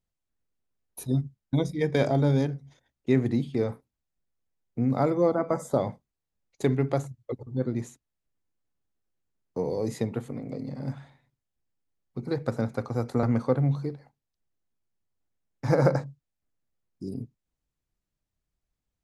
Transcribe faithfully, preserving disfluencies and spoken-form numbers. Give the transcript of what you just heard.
Sí, no, sí, te habla de él. Qué brígido. Mm, Algo habrá pasado. Siempre pasa con los Berlis. Oh, y siempre fue una engañada. ¿Por qué les pasan estas cosas a las mejores mujeres? Sí.